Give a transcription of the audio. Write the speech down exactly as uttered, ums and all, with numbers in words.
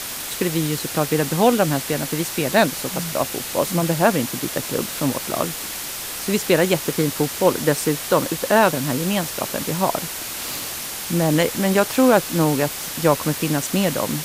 skulle vi ju såklart vilja behålla de här spelarna, för vi spelar ändå så pass bra fotboll så man behöver inte byta klubb från vårt lag. Så vi spelar jättefin fotboll dessutom utöver den här gemenskapen vi har. Men, men jag tror att nog att jag kommer finnas med dem